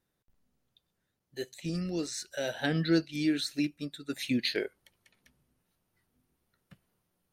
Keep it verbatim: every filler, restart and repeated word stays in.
The theme was "A Hundred Years Leap into the Future".